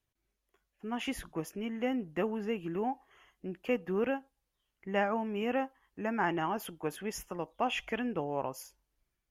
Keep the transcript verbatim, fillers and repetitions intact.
Tnac iseggasen i llan ddaw uzaglu n Kadur Laɛumir, lameɛna aseggas wis tleṭṭac kkren-d ɣur-s.